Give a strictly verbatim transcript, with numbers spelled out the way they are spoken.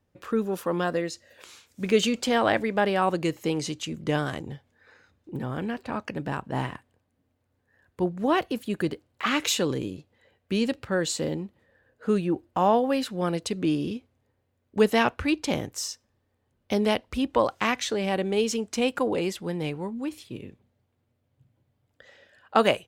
approval from others because you tell everybody all the good things that you've done. No, I'm not talking about that. But what if you could actually be the person who you always wanted to be without pretense, and that people actually had amazing takeaways when they were with you? Okay,